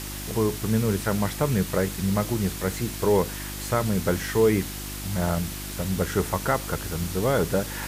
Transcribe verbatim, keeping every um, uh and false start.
Вы упомянули самые масштабные проекты, не могу не спросить про самый большой, самый большой факап, как это называют, да,